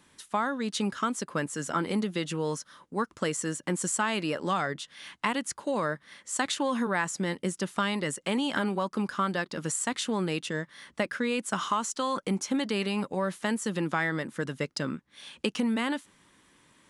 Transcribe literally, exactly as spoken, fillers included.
far-reaching consequences on individuals, workplaces, and society at large. At its core, sexual harassment is defined as any unwelcome conduct of a sexual nature that creates a hostile, intimidating, or offensive environment for the victim. It can manifest